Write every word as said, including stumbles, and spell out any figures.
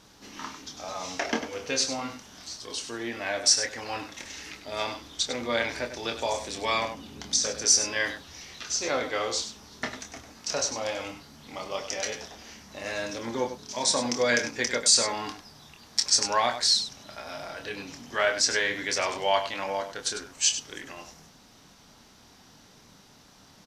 Um, with this one, still free, and I have a second one. Um, just going to go ahead and cut the lip off as well. Set this in there. See how it goes. Test my um, my luck at it. And I'm gonna go. Also, I'm gonna go ahead and pick up some some rocks. Uh, I didn't grab it today because I was walking. I walked up to the, you know.